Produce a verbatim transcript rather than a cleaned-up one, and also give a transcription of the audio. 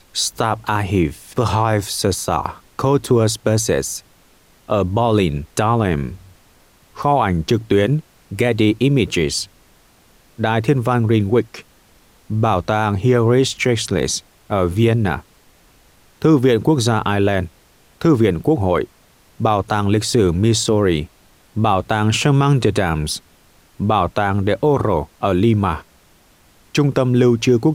Stop Ahiv, Behive Sasa, Couture Spaces, ở Berlin, Dahlem. Kho ảnh trực tuyến Getty Images, Đài Thiên văn Greenwich, Bảo tàng Heinrich Drexler ở Vienna, Thư viện Quốc gia Ireland, Thư viện Quốc hội, Bảo tàng lịch sử Missouri, Bảo tàng Chemin des Dames, Bảo tàng de Oro ở Lima, Trung tâm Lưu trữ Quốc